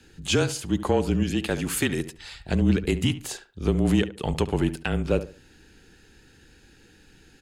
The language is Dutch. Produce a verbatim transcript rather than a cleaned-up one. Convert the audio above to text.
just record the music as you feel it, and we'll edit the movie on top of it, and that